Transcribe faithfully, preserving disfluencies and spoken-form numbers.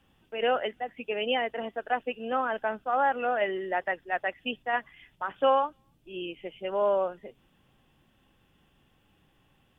pero el taxi que venía detrás de esa Traffic no alcanzó a verlo, el, la, la taxista pasó y se llevó... Se,